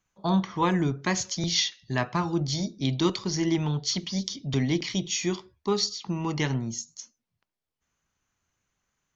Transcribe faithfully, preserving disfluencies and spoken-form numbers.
Emploie le pastiche, la parodie et d'autres éléments typiques de l'écriture postmoderniste.